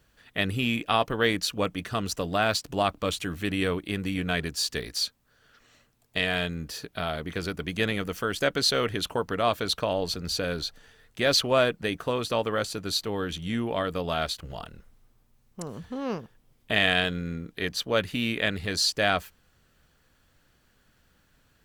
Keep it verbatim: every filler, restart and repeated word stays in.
and he operates what becomes the last Blockbuster Video in the United States. And uh, because at the beginning of the first episode, his corporate office calls and says, guess what? They closed all the rest of the stores. You are the last one. Mm-hmm. And it's what he and his staff